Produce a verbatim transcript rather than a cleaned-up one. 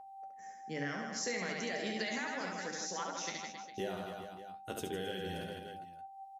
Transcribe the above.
You know, same idea. They have one for slouching. Yeah, that's a great idea.